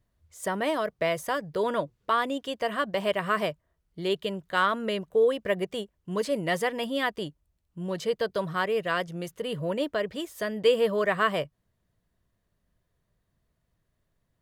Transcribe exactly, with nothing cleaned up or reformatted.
समय और पैसा दोनों पानी की तरह बह रहा है, लेकिन काम में कोई प्रगति मुझे नज़र नहीं आती। मुझे तो तुम्हारे राजमिस्त्री होने पर भी संदेह हो रहा है।